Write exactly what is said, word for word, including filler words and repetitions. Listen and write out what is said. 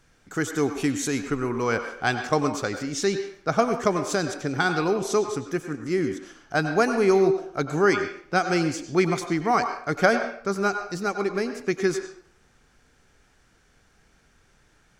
Crystal Q C, criminal lawyer and commentator. You see, the home of common sense can handle all sorts of different views. And when we all agree, that means we must be right, okay? Doesn't that, isn't that what it means? Because